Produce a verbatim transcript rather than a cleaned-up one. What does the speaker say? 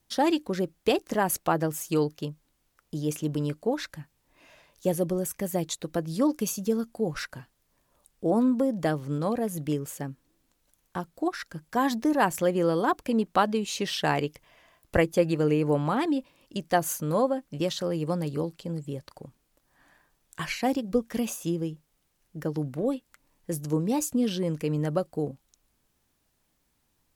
Шарик уже пять раз падал с елки. И если бы не кошка, я забыла сказать, что под елкой сидела кошка, он бы давно разбился. А кошка каждый раз ловила лапками падающий шарик, протягивала его маме, и та снова вешала его на елкину ветку. А шарик был красивый, голубой, с двумя снежинками на боку.